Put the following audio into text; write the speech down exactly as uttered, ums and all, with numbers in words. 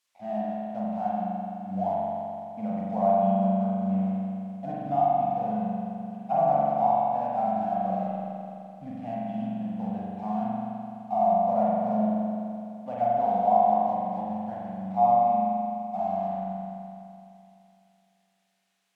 and sometimes one, you know, before I eat my first meal. And it's not because I don't have a clock set, I don't have a, you can't eat until this time, uh, but I don't, like I feel a lot more comfortable drinking some coffee. Um,